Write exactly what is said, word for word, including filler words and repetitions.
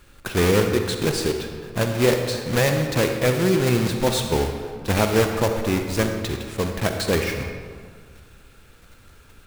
Clear and explicit, and yet men take every means possible to have their property exempted from taxation.